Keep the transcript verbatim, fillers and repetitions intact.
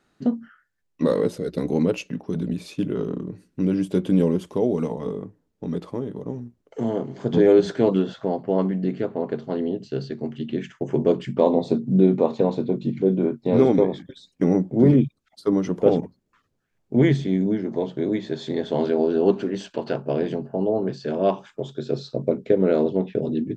Bah ouais, ça va être un gros match du coup à domicile. Euh, on a juste à tenir le score ou alors euh, en mettre un et voilà. Ouais, après, tu regardes le score de score pour un but d'écart pendant quatre-vingt-dix minutes, c'est assez compliqué, je trouve. Faut pas que tu pars dans cette, de partir dans cette optique-là de tenir le Non, score. mais Parce que, si on peut- oui, ça, moi je parce- prends. oui, si, oui, je pense que oui, ça se finit sur un zéro zéro. Tous les supporters parisiens prendront, mais c'est rare. Je pense que ça ne sera pas le cas, malheureusement, qu'il y aura des buts.